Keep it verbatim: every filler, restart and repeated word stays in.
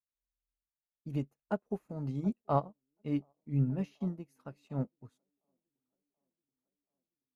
Il est approfondi à et une machine d'extraction au